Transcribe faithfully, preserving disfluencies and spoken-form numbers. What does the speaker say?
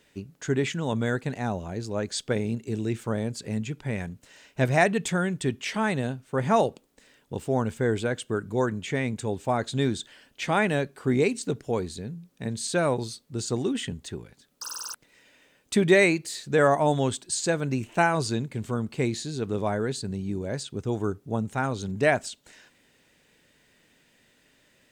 Traditional American allies like Spain, Italy, France, and Japan have had to turn to China for help. Well, foreign affairs expert Gordon Chang told Fox News, China creates the poison and sells the solution to it. To date, there are almost seventy thousand confirmed cases of the virus in the U S, with over one thousand deaths.